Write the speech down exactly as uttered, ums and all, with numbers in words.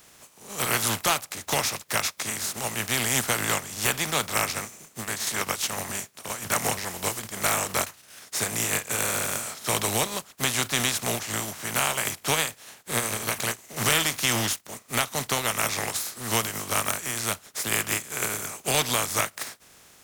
rezultatki košarkaški smo mi bili inferiorni. Jedino je Dražen mislio da ćemo mi to i da možemo dobiti, naravno da se nije e, to dogodilo. Međutim, mi smo ušli u finale i to je e, dakle, veliki uspon. Nakon toga, nažalost, godinu dana iza slijedi e, odlazak